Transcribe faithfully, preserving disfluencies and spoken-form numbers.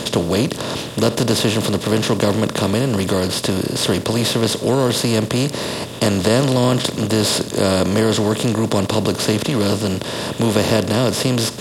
to wait, let the decision from the provincial government come in in regards to Surrey Police Service or our C M P, and then launch this uh, Mayor's Working Group on Public Safety rather than move ahead now. It seems